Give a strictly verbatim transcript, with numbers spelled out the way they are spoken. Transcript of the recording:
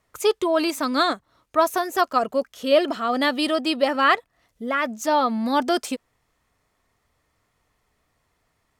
विपक्षी टोलीसँग प्रशंसकहरूको खेल भावनाविरोधी व्यवहार लाजमर्दो थियो।